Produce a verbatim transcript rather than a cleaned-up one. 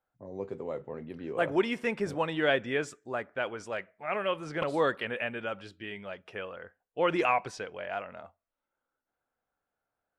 I'll look at the whiteboard and give you like, a, what do you think is one of your ideas? Like that was like, well, I don't know if this is going to work. And it ended up just being like killer, or the opposite way. I don't know.